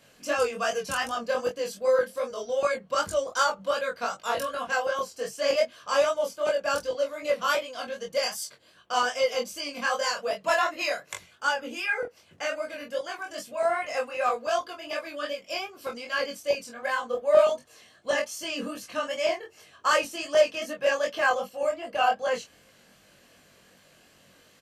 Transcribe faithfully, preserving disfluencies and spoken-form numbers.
Tell you, by the time I'm done with this word from the Lord, buckle up, Buttercup. I don't know how else to say it. I almost thought about delivering it hiding under the desk uh, and, and seeing how that went. But I'm here. I'm here, and we're going to deliver this word, and we are welcoming everyone in, in from the United States and around the world. Let's see who's coming in. I see Lake Isabella, California. God bless you.